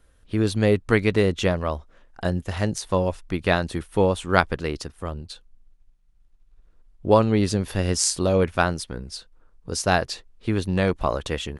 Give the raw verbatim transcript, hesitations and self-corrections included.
He was made brigadier general, and henceforth began to force rapidly to the front. One reason for his slow advancement was that he was no politician.